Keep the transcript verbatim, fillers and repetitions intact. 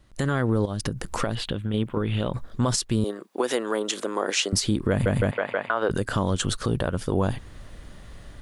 Then I realized that the crest of Maybury Hill must be in, within range of the Martian's heat ray, ray, ray, ray, now that the college was cleared out of the way.